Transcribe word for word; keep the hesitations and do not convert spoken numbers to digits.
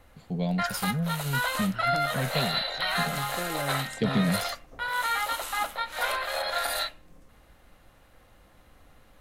Jugábamos así, ¿no? ¿Qué opinas?